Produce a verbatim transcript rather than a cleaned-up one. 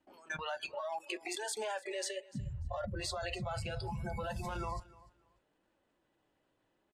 उन्होंने बोला कि वहाँ उनके बिजनेस में हैप्पीनेस है। और पुलिस वाले के पास गया तो उन्होंने बोला कि वहाँ लोग